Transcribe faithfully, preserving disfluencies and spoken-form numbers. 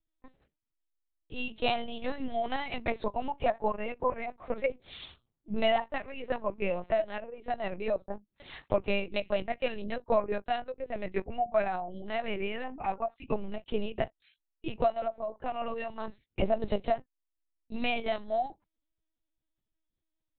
y que el niño de Mona empezó como que a correr, correr, correr. Me da esta risa porque, o sea, una risa nerviosa, porque me cuenta que el niño corrió tanto que se metió como para una vereda, algo así como una esquinita, y cuando lo fue a buscar no lo vio más. Esa muchacha me llamó